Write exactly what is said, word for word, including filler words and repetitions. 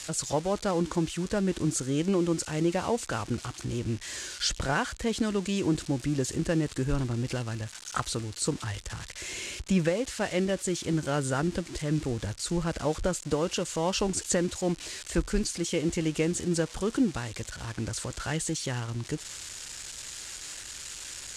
dass Roboter und Computer mit uns reden und uns einige Aufgaben abnehmen. Sprachtechnologie und mobiles Internet gehören aber mittlerweile absolut zum Alltag. Die Welt verändert sich in rasantem Tempo. Dazu hat auch das Deutsche Forschungszentrum für künstliche Intelligenz in Saarbrücken beigetragen, das vor dreißig Jahren gegründet